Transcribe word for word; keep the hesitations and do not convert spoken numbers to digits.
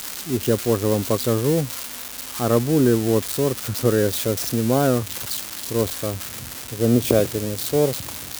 Их я позже вам покажу. Арабули, вот сорт, который я сейчас снимаю. Просто замечательный сорт.